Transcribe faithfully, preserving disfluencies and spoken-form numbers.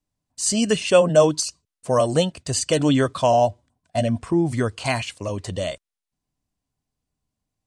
See the show notes for a link to schedule your call and improve your cash flow today.